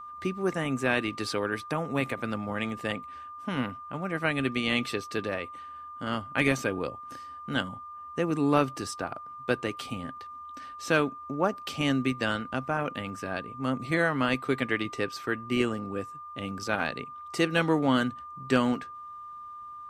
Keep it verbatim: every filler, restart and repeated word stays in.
People with anxiety disorders don't wake up in the morning and think, hmm, I wonder if I'm going to be anxious today. Oh, I guess I will. No, they would love to stop, but they can't. So what can be done about anxiety? Well, here are my quick and dirty tips for dealing with anxiety. Tip number one, don't